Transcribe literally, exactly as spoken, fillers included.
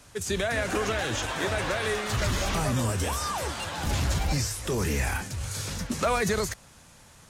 себя и окружающих и так далее. И так далее. Ай, молодец. История. Давайте расскажем.